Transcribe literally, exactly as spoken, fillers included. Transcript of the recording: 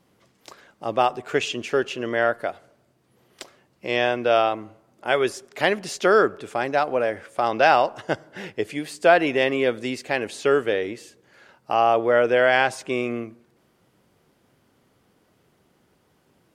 about the Christian church in America. And um, I was kind of disturbed to find out what I found out. If you've studied any of these kind of surveys uh, where they're asking